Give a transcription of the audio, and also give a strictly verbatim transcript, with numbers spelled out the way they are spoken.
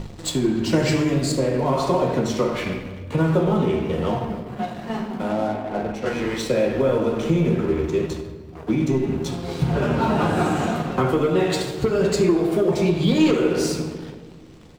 to the Treasury and said, well, I started construction, can I have the money, you know? Uh, and the Treasury said, well, the King agreed it, we didn't. And for the next thirty or forty years,